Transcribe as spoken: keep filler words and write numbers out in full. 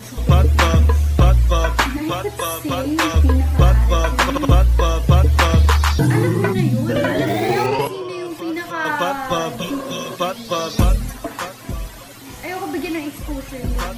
Ayoko bigyan ng exposure niya.